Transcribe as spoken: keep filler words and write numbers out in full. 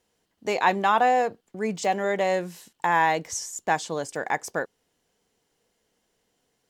They, I'm not a regenerative ag specialist or expert.